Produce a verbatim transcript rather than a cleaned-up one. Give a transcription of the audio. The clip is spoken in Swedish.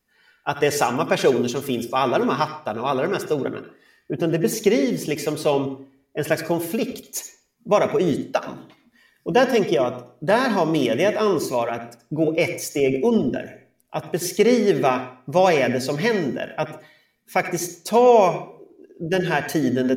att det är samma personer som finns på alla de här hattarna och alla de här stolarna. Utan det beskrivs liksom som en slags konflikt bara på ytan. Och där tänker jag att där har media ett ansvar att gå ett steg under. Att beskriva vad är det som händer. Att faktiskt ta den här tiden det